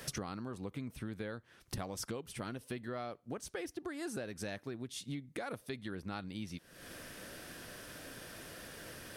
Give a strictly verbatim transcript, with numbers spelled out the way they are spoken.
Astronomers looking through their telescopes trying to figure out what space debris is that exactly, which you got to figure is not an easy